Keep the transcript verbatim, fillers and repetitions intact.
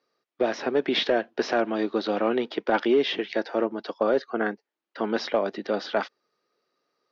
و از همه بیشتر به سرمایه گذارانی که بقیه شرکت ها را متقاعد کنند تا مثل آدیداس رفت